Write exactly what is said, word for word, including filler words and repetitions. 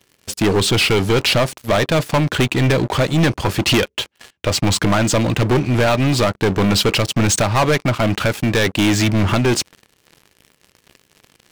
dass die russische Wirtschaft weiter vom Krieg in der Ukraine profitiert. Das muss gemeinsam unterbunden werden, sagte Bundeswirtschaftsminister Habeck nach einem Treffen der G sieben Handels